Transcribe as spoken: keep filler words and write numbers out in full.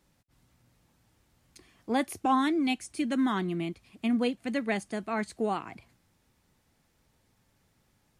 Let's spawn next to the monument and wait for the rest of our squad.